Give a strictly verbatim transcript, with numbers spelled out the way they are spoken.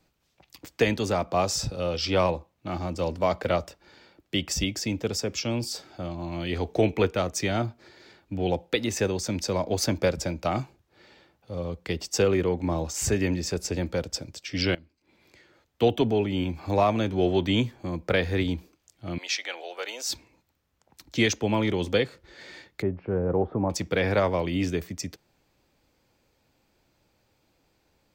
Tento zápas žiaľ nahádzal dvakrát pick six interceptions. Jeho kompletácia bola päťdesiatosem celá osem percent, keď celý rok mal sedemdesiatsedem percent. Čiže toto boli hlavné dôvody prehry Michigan Wolverines. Tiež pomalý rozbeh, keďže Rosomáci prehrávali s deficitom